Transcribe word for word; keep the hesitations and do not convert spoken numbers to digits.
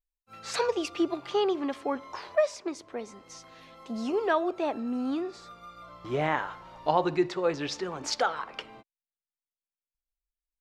Some of these people can't even afford Christmas presents. Do you know what that means? Yeah, all the good toys are still in stock.